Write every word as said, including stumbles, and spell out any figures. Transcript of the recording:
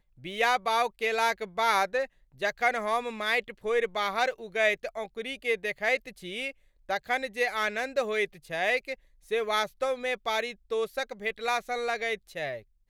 बिया बाउग केलाक बाद जखन हम माटि फोड़ि बाहर उगैत अँकुरीके देखैत छी तखन जे आनन्द होइत छैक से वास्तवमे पारितोषक भेटला सन लगैत छैक।